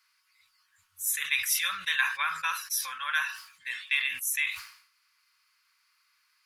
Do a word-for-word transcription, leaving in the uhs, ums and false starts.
Selección de las bandas sonoras de Terence.